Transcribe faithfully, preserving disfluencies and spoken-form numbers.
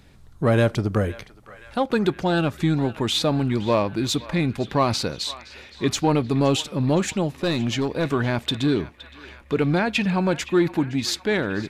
Right after the break. Helping to plan a funeral for someone you love is a painful process. It's one of the most emotional things you'll ever have to do. But imagine how much grief would be spared